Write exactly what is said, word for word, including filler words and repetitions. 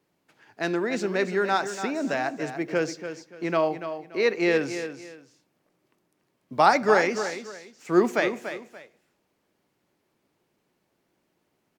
And the reason and the maybe reason you're maybe not you're seeing not that, that is because, because you know, you know it is, it is by grace, by grace through faith. Through faith.